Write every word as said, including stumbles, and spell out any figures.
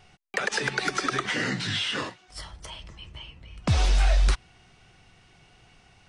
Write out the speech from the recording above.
I take you to the candy shop. So take me, baby.